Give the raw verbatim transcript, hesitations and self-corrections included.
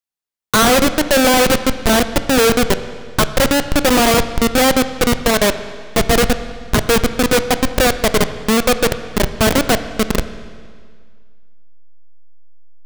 ആയിരത്തി തൊള്ളായിരത്തി നാൽപ്പത്തി ഏഴിൽ അപ്രതീക്ഷിതമായ ക്രിയാവിസ്തൃതിയോടെ അദ്ദേഹത്തിന്റെ സഹപ്രവർത്തകർ രൂപപ്പെടുത്തിയ പതിപക്ഷി